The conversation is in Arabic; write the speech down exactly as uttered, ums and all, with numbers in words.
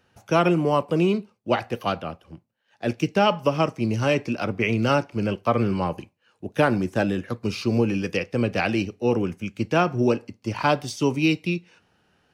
أفكار المواطنين واعتقاداتهم. الكتاب ظهر في نهاية الأربعينات من القرن الماضي، وكان مثال للحكم الشمولي الذي اعتمد عليه أورويل في الكتاب هو الاتحاد السوفيتي